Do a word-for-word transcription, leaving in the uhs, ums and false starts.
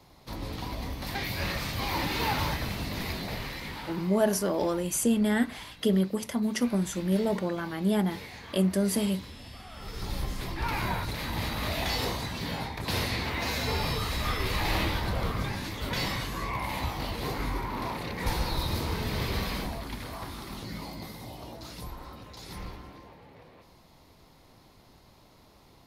Almuerzo o de cena que me cuesta mucho consumirlo por la mañana. Entonces,